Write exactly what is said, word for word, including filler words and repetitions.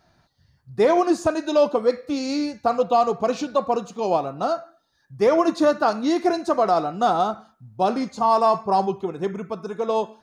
దేవుని సన్నిధిలో ఒక వ్యక్తి తను తాను పరిశుద్ధపరుచుకోవాలన్నా, దేవుని చేత అంగీకరించబడాలన్నా బలి చాలా ప్రాముఖ్యమైనది. హెబ్రీ పత్రికలో